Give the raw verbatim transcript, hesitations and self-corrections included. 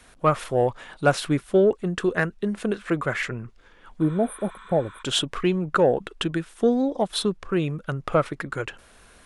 Wherefore, lest we fall into an infinite regression, we must acknowledge the Supreme God to be full of supreme and perfect good.